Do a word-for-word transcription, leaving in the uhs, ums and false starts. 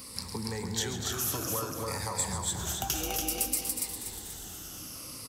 We make juice, footwork, and house music.